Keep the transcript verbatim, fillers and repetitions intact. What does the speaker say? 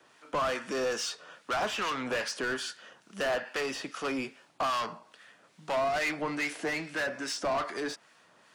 by this rational investors that basically um, buy when they think that the stock is